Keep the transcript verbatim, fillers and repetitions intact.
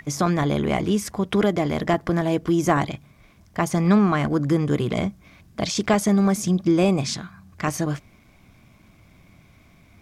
de somn ale lui Alice cu o tură de alergat până la epuizare, ca să nu mai aud gândurile, dar și ca să nu mă simt leneșă, ca să...